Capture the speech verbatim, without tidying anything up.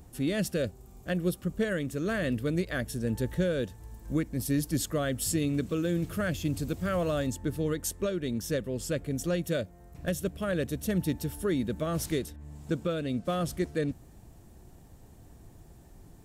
Fiesta and was preparing to land when the accident occurred. Witnesses described seeing the balloon crash into the power lines before exploding several seconds later as the pilot attempted to free the basket. The burning basket then